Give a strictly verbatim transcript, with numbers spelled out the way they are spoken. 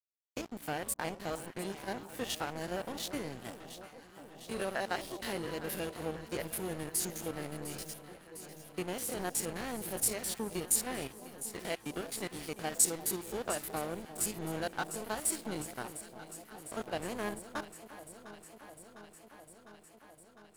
Ebenfalls tausend Milligramm für Schwangere und Stillende. Jedoch erreichen Teile der Bevölkerung die empfohlenen Zufuhrmengen nicht. Gemäß der nationalen Verkehrsstudie zwei beträgt die durchschnittliche Calciumzufuhr bei Frauen siebenhundertachtunddreißig Milligramm und bei Männern